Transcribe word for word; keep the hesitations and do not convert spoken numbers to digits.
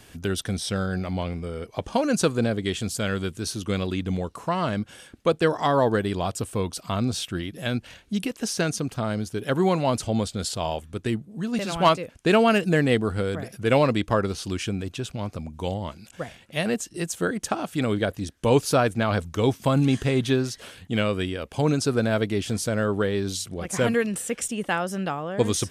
There's concern among the opponents of the Navigation Center that this is going to lead to more crime, but there are already lots of folks on the street. And you get the sense sometimes that everyone wants homelessness solved, but they really they just want, want they don't want it in their neighborhood. Right. They don't want to be part of the solution. They just want them gone. Right. And it's it's very tough. You know, we've got these, both sides now have GoFundMe pages. You know, the opponents of the Navigation Center raised, what? Like one hundred sixty thousand dollars? Well, the